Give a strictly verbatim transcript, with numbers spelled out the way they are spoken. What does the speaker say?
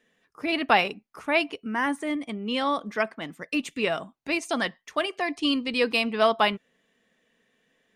Created by Craig Mazin and Neil Druckmann for H B O, based on the twenty thirteen video game developed by